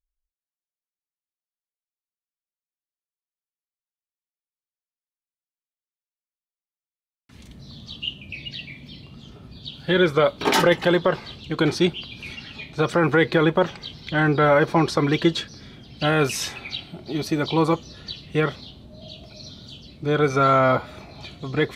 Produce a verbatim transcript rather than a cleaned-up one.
Here is the brake caliper. You can see the front brake caliper, and uh, I found some leakage. As you see the close-up here, there is a brake